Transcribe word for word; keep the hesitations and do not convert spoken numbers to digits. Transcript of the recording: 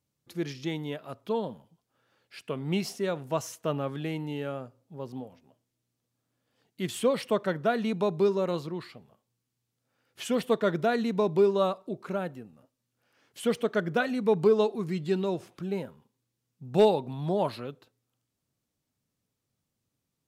утверждение о том, что миссия восстановления возможна. И все, что когда-либо было разрушено, все, что когда-либо было украдено, все, что когда-либо было уведено в плен, Бог может